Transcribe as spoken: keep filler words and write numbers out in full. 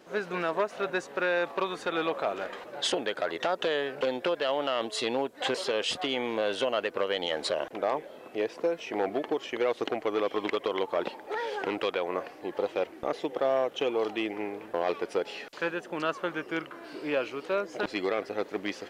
Aveți dumneavoastră despre produsele locale. Sunt de calitate. Întotdeauna am ținut să știm zona de proveniență. Da, este și mă bucur și vreau să cumpăr de la producători locali. Întotdeauna îi prefer asupra celor din alte țări. Credeți că un astfel de târg îi ajută? Să... Cu siguranță ar trebui să